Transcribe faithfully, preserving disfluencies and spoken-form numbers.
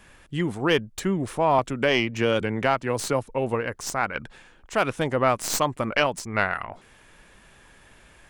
You've rid too far today, Judd, and got yourself overexcited. Try to think about something else now.